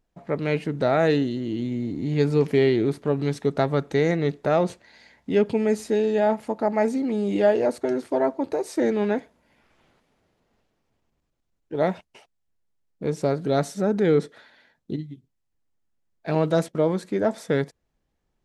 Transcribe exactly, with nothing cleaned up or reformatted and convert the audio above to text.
para me ajudar e, e resolver os problemas que eu tava tendo e tal. E eu comecei a focar mais em mim. E aí as coisas foram acontecendo, né? Gra Exato, graças a Deus. E é uma das provas que dá certo.